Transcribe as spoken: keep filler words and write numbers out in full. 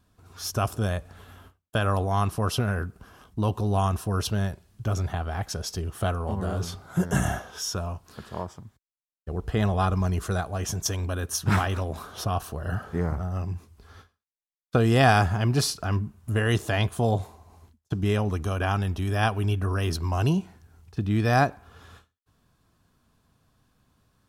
stuff that federal law enforcement or local law enforcement doesn't have access to. Federal oh, does. Really? Yeah. So that's awesome. Yeah, we're paying a lot of money for that licensing, but it's vital software. Yeah. Um, so yeah, I'm just, I'm very thankful to be able to go down and do that. We need to raise money to do that.